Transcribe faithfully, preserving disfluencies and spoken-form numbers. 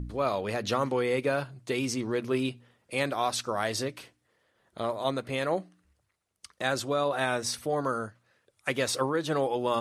Well, we had John Boyega, Daisy Ridley, and Oscar Isaac uh, on the panel, as well as former, I guess, original alum